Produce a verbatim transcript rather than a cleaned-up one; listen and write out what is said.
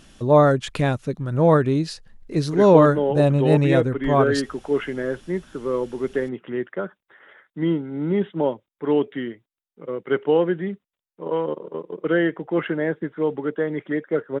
large Catholic minorities is lower than in any other Protestant. Mi nismo proti prepovedi reje kokošje nesnic v obogatenih kletkah.